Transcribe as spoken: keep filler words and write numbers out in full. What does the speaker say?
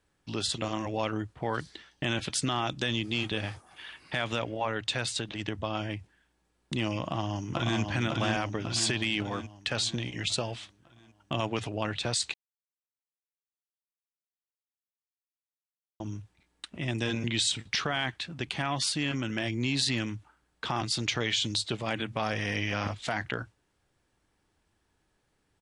listed on a water report. And if it's not, then you need to have that water tested either by, you know, um, an independent um, lab or the city, or um, testing it yourself uh, with a water test kit. Um, and then you subtract the calcium and magnesium concentrations divided by a uh, factor.